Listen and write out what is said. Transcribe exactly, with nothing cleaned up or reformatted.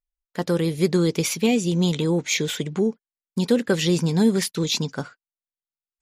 которые ввиду этой связи имели общую судьбу не только в жизни, но и в источниках.